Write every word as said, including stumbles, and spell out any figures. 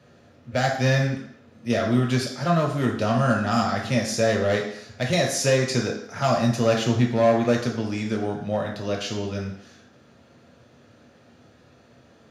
Back then, yeah, we were just, I don't know if we were dumber or not. I can't say, right? I can't say to the how intellectual people are. We like to believe that we're more intellectual than